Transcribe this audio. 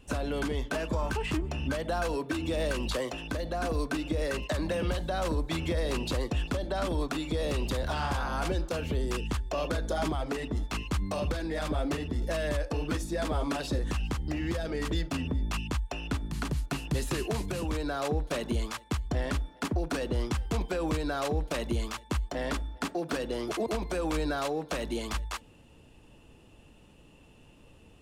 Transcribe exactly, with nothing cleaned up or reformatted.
Salome, Leko, Meda Obi Gang Chain, Meda Obi Gang, and then Meda Obi Gang Chain, Meda Obi Gang Chain. Ah, I'm in touch with Obeta Mamedi, Obenia Mamedi, eh, Obesia Mamashe, Miria Medi Bibi. They say, Umpe Wina Opeding, eh, Opeding, Umpe Wina Opeding, eh, Opeding, Umpe Wina Opeding.